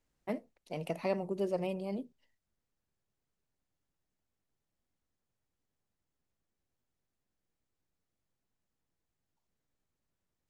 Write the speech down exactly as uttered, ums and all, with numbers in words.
يعني كانت حاجة موجودة زمان يعني.